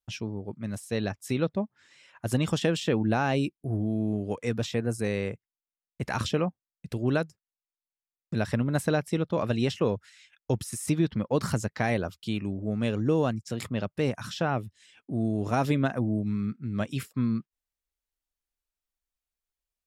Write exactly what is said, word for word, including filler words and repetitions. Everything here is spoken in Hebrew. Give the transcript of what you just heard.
שהוא מנסה להציל אותו, אז אני חושב שאולי הוא רואה בשד הזה את אח שלו, את רולד, ולכן הוא מנסה להציל אותו, אבל יש לו אובססיביות מאוד חזקה אליו, כאילו הוא אומר, לא, אני צריך מרפא, עכשיו, הוא רב עם, הוא מעיף